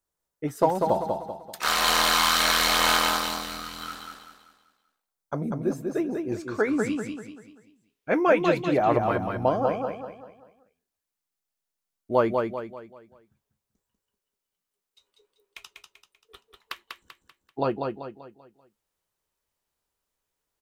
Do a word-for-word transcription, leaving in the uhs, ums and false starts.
อีกสองสองI mean, this, this thing is crazy. crazy. I might I just be out of my, my mind. mind. Like, like, like, like, like, like, like, like.